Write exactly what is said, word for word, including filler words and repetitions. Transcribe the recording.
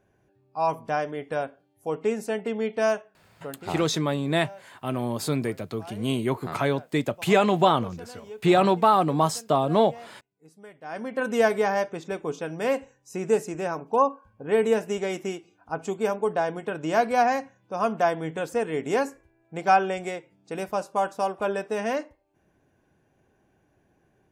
of diameter fourteen centimeters。広島にね、あの住んでいた時によく通っていたピアノバーなんですよ。ピアノバーのマスターのइसमें diameter दिया गया है। पिछले क्वेश्चन में सीधे सीधे हमको रेडियस दी गई थी। अब चूंकि हमको डायमीटर दिया गया है तो हम डायमीटर से रेडियस निकाल लेंगे। चलिए फर्स्ट पार्ट सॉल्व कर लेते हैं।